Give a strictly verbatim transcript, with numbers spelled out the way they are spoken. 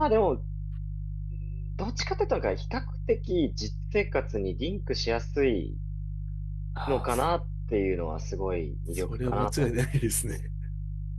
まあでも、どっちかというとなんか比較的実生活にリンクしやすいのああ、かなっていうのはすごい魅それは力かなと間違いない思います。ですね。